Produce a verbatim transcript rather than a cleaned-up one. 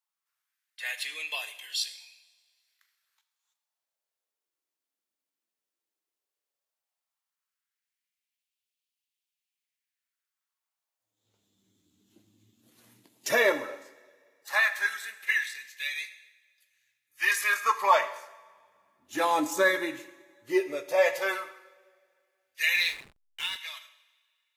Tattoo and body piercing. Tamra. Tattoos and piercings, Daddy. This is the place. John Savage getting a tattoo. Daddy,